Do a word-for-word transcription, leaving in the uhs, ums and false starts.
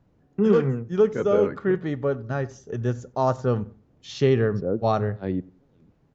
You look, you look so creepy, but nice in this awesome shader so water. How you